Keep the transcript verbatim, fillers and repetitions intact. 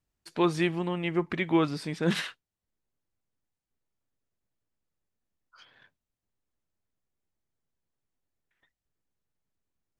explosivo num nível perigoso, assim, sabe?